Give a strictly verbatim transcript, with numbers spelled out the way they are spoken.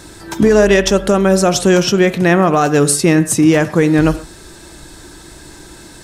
Bilo je riječ o tome zašto još uvijek nema vlade u sjenci, iako je njeno